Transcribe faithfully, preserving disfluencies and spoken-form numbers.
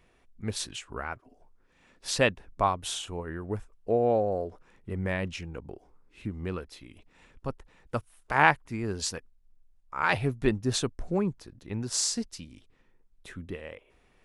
Missus Rattle, said Bob Sawyer with all imaginable humility, but the fact is that I have been disappointed in the city today.